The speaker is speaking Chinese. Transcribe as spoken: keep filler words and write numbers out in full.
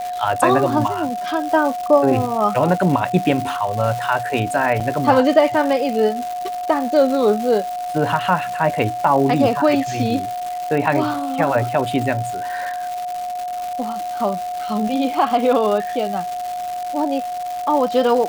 啊，在那个马，哦、好像有看到过。对，然后那个马一边跑呢，它可以在那个马，他们就在上面一直站着，是不是？是，它它它还可以倒立，还可以挥旗，对，它可以跳来跳去这样子。哇，好好厉害哟！我的天哪，哇你哦，我觉得我